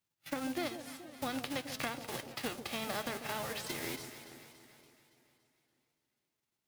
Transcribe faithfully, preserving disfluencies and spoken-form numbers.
From this, one can extrapolate to obtain other power series.